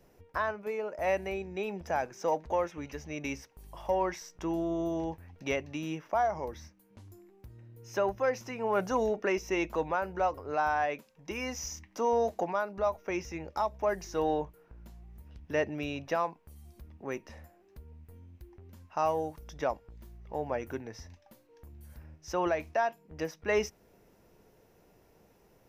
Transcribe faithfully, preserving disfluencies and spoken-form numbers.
unveil any name tag. So of course we just need this horse to get the fire horse. So first thing we'll do, place a command block like this to command block facing upward. So let me jump. Wait, how to jump? Oh my goodness. So like that, just place